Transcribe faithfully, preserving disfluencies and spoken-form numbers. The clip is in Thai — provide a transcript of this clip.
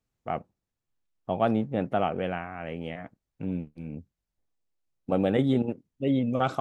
แบบเขาก็นิดเงินตลอดเวลาอะไรเงี้ยอืมเหมือนเหมือนได้ยินได้ยินว่าเข